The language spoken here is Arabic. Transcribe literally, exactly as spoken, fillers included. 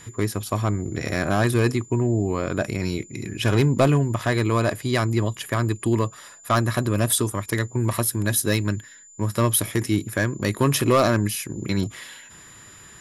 كويسة بصراحة. إن- يعني أنا عايز ولادي يكونوا آه، لا يعني شاغلين بالهم بحاجة، اللي هو لا في عندي ماتش، في عندي بطولة، في عندي حد بنفسه، فمحتاج أكون بحسن من نفسي دايما، مهتمة بصحتي، فاهم؟ ما يكونش اللي هو أنا مش يعني